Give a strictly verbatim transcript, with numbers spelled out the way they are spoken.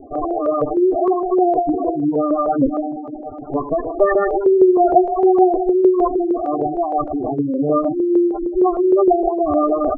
في أربعة أيام وقدر فيه أقواتهم في أربعة أيام